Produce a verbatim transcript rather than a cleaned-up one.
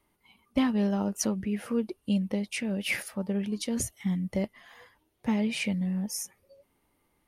There will also be food in the church for the religious and the parishioners.